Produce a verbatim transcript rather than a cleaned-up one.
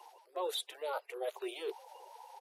Most do not directly use.